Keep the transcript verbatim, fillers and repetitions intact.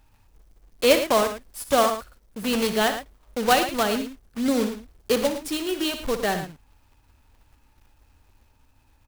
এরপর stock, vinegar, white wine, নুন এবং চিনি দিয়ে ফোটান।